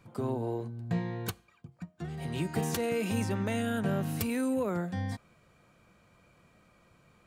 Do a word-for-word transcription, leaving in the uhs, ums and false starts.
gold. And you could say he's a man of few words.